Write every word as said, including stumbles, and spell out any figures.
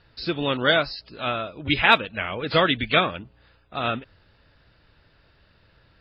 civil unrest, uh, we have it now. It's already begun. Um,